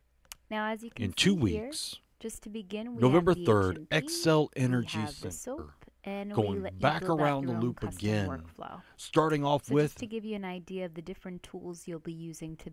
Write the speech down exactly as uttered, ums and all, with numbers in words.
Now, as you can in two see weeks, here, just to begin, we November third, Xcel Energy Center. And going back around the loop again, workflow. starting off so with just to give you an idea of the different tools you'll be using to